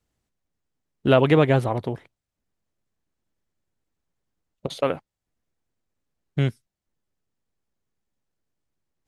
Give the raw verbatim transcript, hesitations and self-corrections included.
لا، بجيبها جاهزة على طول. والسلام.